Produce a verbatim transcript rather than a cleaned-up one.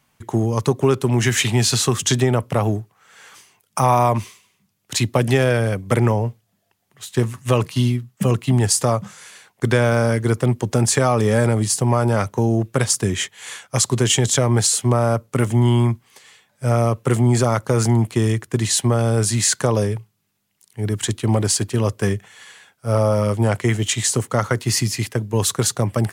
a to kvůli tomu, že všichni se soustředí na Prahu a případně Brno, prostě velký, velký města, kde, kde ten potenciál je, navíc to má nějakou prestiž. A skutečně třeba my jsme první, první zákazníky, který jsme získali někdy před těma deseti lety v nějakých větších stovkách a tisících, tak bylo skrz kampaň,